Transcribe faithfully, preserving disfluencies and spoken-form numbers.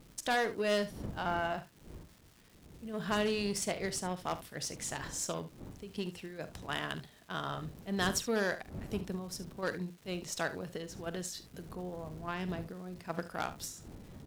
start with, uh, you know, how do you set yourself up for success? So thinking through a plan. Um, and that's where I think the most important thing to start with is, what is the goal and why am I growing cover crops?